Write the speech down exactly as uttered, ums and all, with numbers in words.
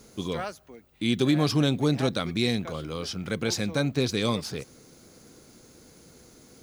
Y tuvimos un encuentro también con los representantes de ONCE.